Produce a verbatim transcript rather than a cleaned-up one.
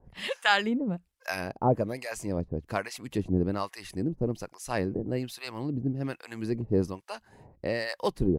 Terliğini mi? Ee, arkamdan gelsin yavaş yavaş. Kardeşim üç yaşındaydı, ben altı yaşındaydım. Sarımsaklı sahilde Naim Süleymanoğlu bizim hemen önümüzdeki şezlongda e, oturuyor.